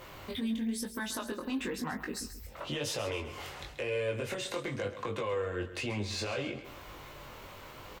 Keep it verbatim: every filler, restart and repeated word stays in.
Can you introduce the first topic of interest, Marcus? Yes, Annie. Uh, the first topic that caught our team's eye